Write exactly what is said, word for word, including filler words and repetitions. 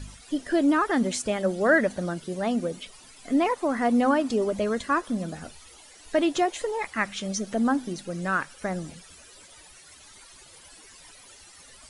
He could not understand a word of the monkey language, and therefore had no idea what they were talking about, but he judged from their actions that the monkeys were not friendly.